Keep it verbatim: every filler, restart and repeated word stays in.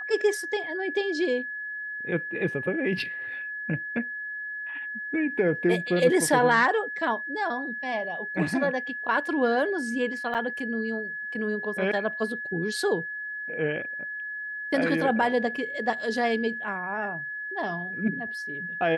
O que que isso tem? Eu não entendi. Eu, exatamente. Então, eu tenho um plano Eles para fazer. falaram, calma, não, pera, o curso era daqui quatro anos e eles falaram que não iam, que não iam contratar ela por causa do curso? É, Sendo que aí o eu- trabalho é daqui, é da- já é meio. Ah, não, não é possível. Aí